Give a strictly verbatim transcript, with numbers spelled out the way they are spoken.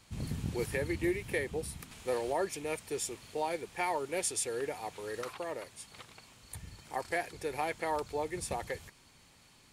with heavy-duty cables that are large enough to supply the power necessary to operate our products. Our patented high-power plug-in socket